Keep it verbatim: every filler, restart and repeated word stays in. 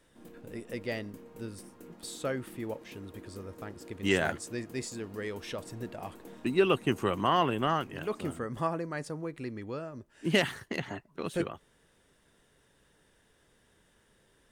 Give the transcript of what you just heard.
Again, there's so few options because of the Thanksgiving yeah. side. So this, this is a real shot in the dark. But you're looking for a marlin, aren't you? You're looking so. for a marlin, mate. I'm wiggling me worm. Yeah, yeah, of course so, you are.